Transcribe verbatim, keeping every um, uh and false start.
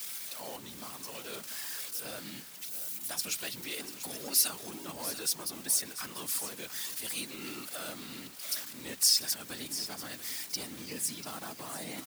auch nicht machen sollte. Ähm, das besprechen wir in großer Runde heute. Ist mal so ein bisschen eine andere Folge. Wir reden ähm, mit, lass mal überlegen, wer war mal, der Nilsi war dabei,